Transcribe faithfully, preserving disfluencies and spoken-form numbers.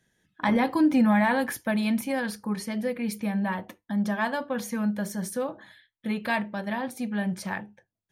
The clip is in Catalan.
Allà continuarà l'experiència dels cursets de cristiandat, engegada pel seu antecessor Ricard Pedrals i Blanxart.